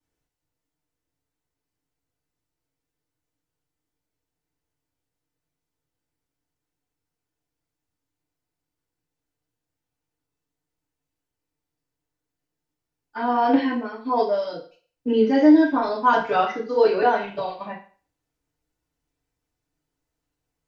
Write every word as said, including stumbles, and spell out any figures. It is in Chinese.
啊，那还蛮好的。你在健身房的话，主要是做有氧运动还是？